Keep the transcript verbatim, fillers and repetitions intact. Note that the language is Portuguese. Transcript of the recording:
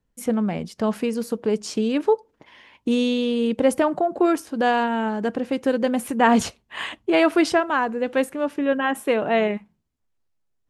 ensino médio. Então, eu fiz o supletivo e prestei um concurso da, da prefeitura da minha cidade. E aí eu fui chamada depois que meu filho nasceu. É.